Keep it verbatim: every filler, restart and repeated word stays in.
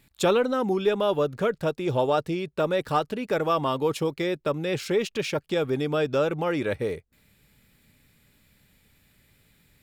ચલણના મૂલ્યમાં વધઘટ થતી હોવાથી, તમે ખાતરી કરવા માંગો છો કે તમને શ્રેષ્ઠ શક્ય વિનિમય દર મળી રહે.